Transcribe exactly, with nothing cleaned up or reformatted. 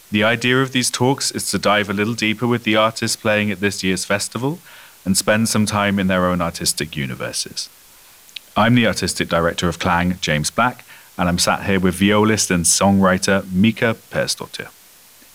The idea of these talks is to dive a little deeper with the artists playing at this year's festival and spend some time in their own artistic universes. I'm the artistic director of Clang, James Black, and I'm sat here with violist and songwriter Mika Persdottir.